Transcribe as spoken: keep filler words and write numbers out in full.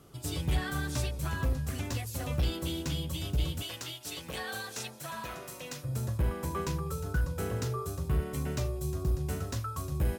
지고 싶어 그게 소리디디디디디디 지고 싶어